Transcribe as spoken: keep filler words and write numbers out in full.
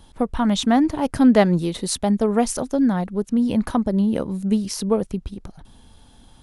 For punishment, I condemn you to spend the rest of the night with me in company of these worthy people."